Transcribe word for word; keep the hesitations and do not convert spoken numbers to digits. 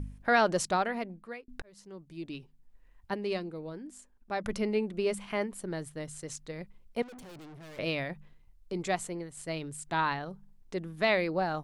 Her eldest daughter had great personal beauty, and the younger ones, by pretending to be as handsome as their sister, imitating her air, in dressing in the same style, did very well.